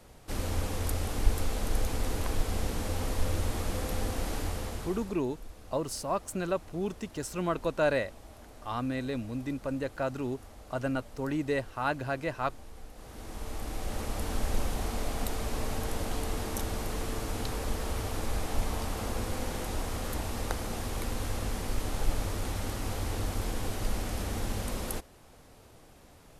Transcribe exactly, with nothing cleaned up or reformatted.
ಹುಡುಗ್ರು ಅವ್ರ ಸಾಕ್ಸ್ನೆಲ್ಲ ಪೂರ್ತಿ ಕೆಸ್ರು ಮಾಡ್ಕೋತಾರೆ, ಆಮೇಲೆ ಮುಂದಿನ ಪಂದ್ಯಕ್ಕಾದ್ರೂ ಅದನ್ನ ತೊಳೀದೆ ಹಾಗ್ ಹಾಗೆ ಹಾಕ್